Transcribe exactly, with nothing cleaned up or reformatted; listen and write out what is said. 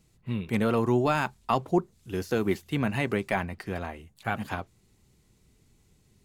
เพียงแต่เรารู้ว่า output หรือ service ที่มันให้บริการน่ะคืออะไรนะครับ